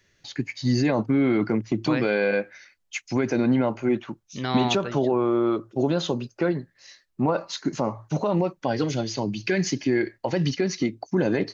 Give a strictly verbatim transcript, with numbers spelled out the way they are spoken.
ce que tu utilisais un peu comme crypto, ouais. bah, tu pouvais être anonyme un peu et tout. Non, mais tu vois, pour, euh, pour revenir sur Bitcoin, moi, ce que, enfin, pourquoi moi, par exemple, j'ai investi en Bitcoin, c'est que, en fait, Bitcoin, ce qui est cool avec,